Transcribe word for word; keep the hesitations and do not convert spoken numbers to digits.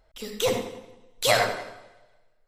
キュキュキュ